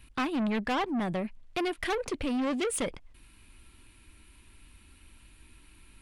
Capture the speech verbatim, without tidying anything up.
I am your godmother, and have come to pay you a visit.